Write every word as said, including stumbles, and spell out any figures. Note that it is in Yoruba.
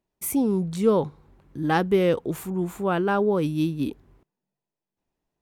sì ń yọ̀ lábẹ́ òfurufú aláwọ̀ ìyeyè.